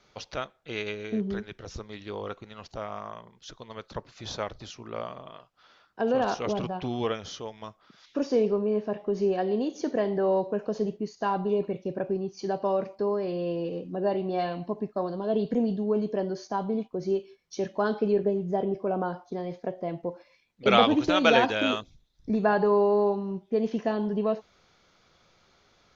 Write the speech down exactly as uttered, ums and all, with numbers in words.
costa e Mhm. prendi il prezzo migliore, quindi non sta, secondo me, troppo fissarti sulla, sulla- Allora, sulla guarda, struttura, insomma. forse mi conviene far così. All'inizio prendo qualcosa di più stabile perché proprio inizio da porto e magari mi è un po' più comodo. Magari i primi due li prendo stabili, così cerco anche di organizzarmi con la macchina nel frattempo. E Bravo, questa è dopodiché una gli bella idea. altri li vado mm, pianificando di volta